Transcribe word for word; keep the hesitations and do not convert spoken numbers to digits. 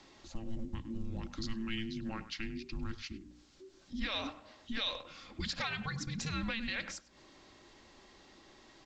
for a little bit more, because it means you might change direction. Yeah, yeah, which kind of brings me to my next